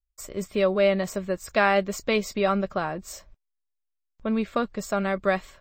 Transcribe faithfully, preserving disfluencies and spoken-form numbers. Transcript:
is the awareness of the sky, the space beyond the clouds. When we focus on our breath,